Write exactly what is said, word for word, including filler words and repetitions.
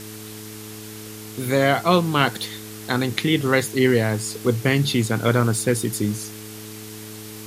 They are all marked and include rest areas with benches and other necessities.